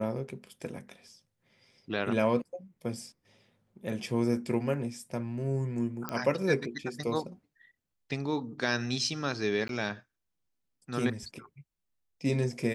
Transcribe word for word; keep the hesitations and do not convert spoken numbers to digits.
que pues te la crees. Y Claro. la otra, pues el show de Truman está muy, muy, muy, Ah, aparte de fíjate que es que esa tengo, chistosa, tengo ganísimas de verla. No le he tienes que, visto. tienes que